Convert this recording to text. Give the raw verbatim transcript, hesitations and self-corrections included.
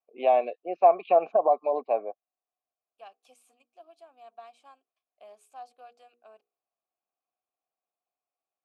Yani insan bir kendine bakmalı tabii. Ya kesinlikle hocam ya ben şu an e, staj gördüğüm öğ-